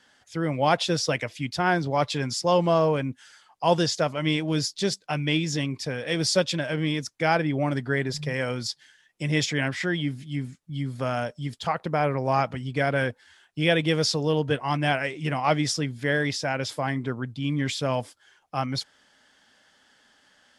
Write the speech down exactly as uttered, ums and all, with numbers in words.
through and watched this like a few times, watch it in slow-mo and all this stuff. I mean, it was just amazing to, it was such an, I mean, it's gotta be one of the greatest K Os in history. And I'm sure you've, you've, you've, uh, you've talked about it a lot, but you gotta, you gotta give us a little bit on that. I, you know, obviously very satisfying to redeem yourself. Um,